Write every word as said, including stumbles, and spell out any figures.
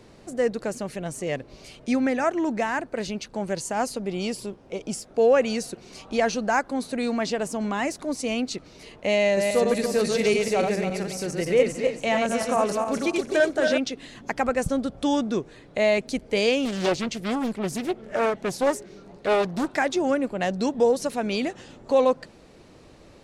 Da educação financeira. E o melhor lugar para a gente conversar sobre isso, é, expor isso e ajudar a construir uma geração mais consciente é, é, sobre os seus direitos e, obviamente, sobre os seus deveres, é nas escolas. Por que, que tanta gente acaba gastando tudo é, que tem? E a gente viu, inclusive, é, pessoas é, do CadÚnico, né, do Bolsa Família, colocando